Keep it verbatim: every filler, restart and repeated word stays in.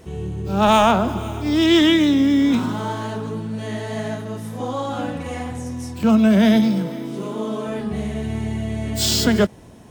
I, I will never forget your name. Your name. Sing it.